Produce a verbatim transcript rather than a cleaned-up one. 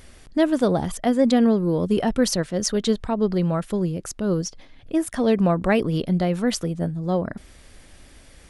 Nevertheless, as a general rule, the upper surface, which is probably more fully exposed, is colored more brightly and diversely than the lower.